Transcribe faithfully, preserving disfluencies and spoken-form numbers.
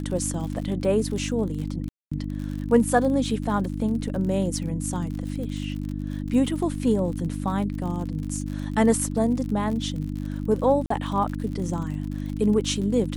to herself that her days were surely at an end, when suddenly she found a thing to amaze her inside the fish. Beautiful fields and fine gardens, and a splendid mansion, with all that heart could desire, in which she lived